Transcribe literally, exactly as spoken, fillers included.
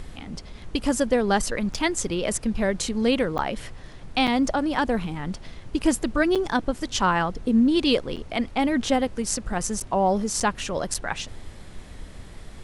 hand, because of their lesser intensity as compared to later life, and, on the other hand, because the bringing up of the child immediately and energetically suppresses all his sexual expression.